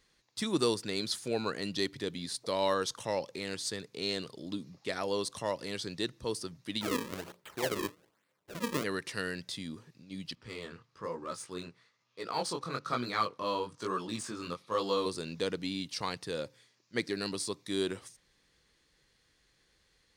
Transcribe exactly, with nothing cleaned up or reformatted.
Two of those names, former N J P W stars Carl Anderson and Luke Gallows. Carl Anderson did post a video on Twitter their return to New Japan Pro Wrestling, and also kind of coming out of the releases and the furloughs and W W E trying to make their numbers look good